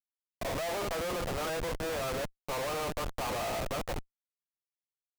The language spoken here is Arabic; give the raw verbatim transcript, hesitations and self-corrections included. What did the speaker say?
لا بص هقول لك ان انا